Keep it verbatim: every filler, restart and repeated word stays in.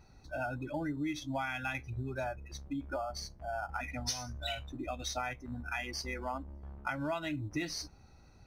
Uh, the only reason why I like to do that is because uh, I can run uh, to the other side in an I S A run. I'm running this